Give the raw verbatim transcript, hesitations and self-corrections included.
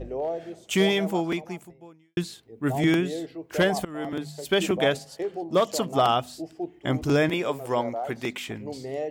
Tune in for weekly football news, reviews, transfer rumors, special guests, lots of laughs, and plenty of wrong predictions.